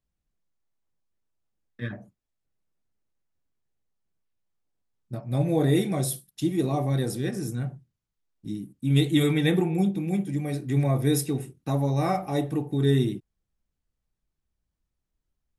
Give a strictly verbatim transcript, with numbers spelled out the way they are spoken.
É. Não, não morei, mas tive lá várias vezes, né? E, e, me- e eu me lembro muito, muito de uma, de uma vez que eu estava lá, aí procurei.